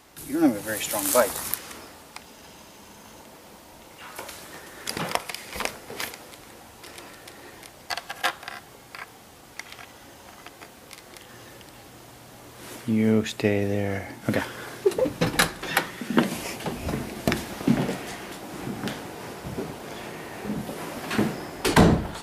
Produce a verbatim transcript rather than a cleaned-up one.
You don't have a very strong bite. You stay there. Okay.